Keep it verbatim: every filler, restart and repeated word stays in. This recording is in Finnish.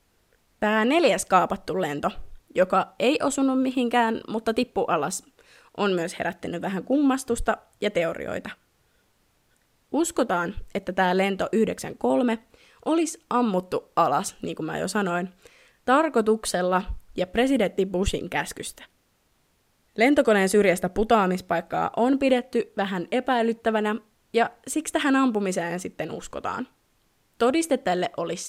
Tämä neljäs kaapattu lento, joka ei osunut mihinkään, mutta tippui alas, on myös herättänyt vähän kummastusta ja teorioita. Uskotaan, että tämä lento yhdeksänkymmentäkolme olisi ammuttu alas, niin kuin mä jo sanoin, tarkoituksella ja presidentti Bushin käskystä. Lentokoneen syrjästä putoamispaikkaa on pidetty vähän epäilyttävänä, ja siksi tähän ampumiseen sitten uskotaan. Todiste tälle olisi